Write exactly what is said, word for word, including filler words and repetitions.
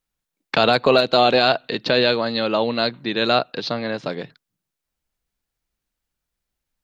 Karakola eta barea etsaiak baino lagunak direla esan genezake.